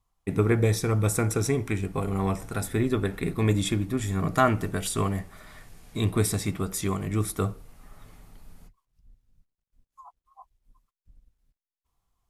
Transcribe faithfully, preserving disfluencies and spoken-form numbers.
E dovrebbe essere abbastanza semplice poi una volta trasferito perché, come dicevi tu, ci sono tante persone in questa situazione, giusto?